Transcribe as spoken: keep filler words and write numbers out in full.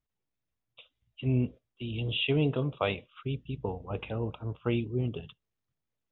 In the ensuing gunfight, three people were killed and three wounded.